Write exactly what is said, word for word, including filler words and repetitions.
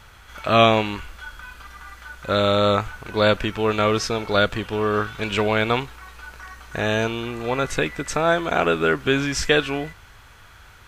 Um, uh, I'm glad people are noticing them, glad people are enjoying them, and want to take the time out of their busy schedule